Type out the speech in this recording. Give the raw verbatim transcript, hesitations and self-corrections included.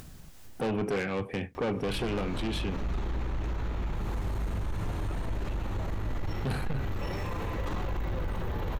都不对 ，OK， 怪不得是冷知识。